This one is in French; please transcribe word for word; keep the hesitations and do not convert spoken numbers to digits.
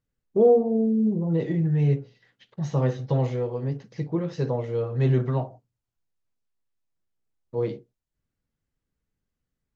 Oh, j'en ai une, mais je pense que ça va être dangereux. Mais toutes les couleurs, c'est dangereux. Mais le blanc, oui.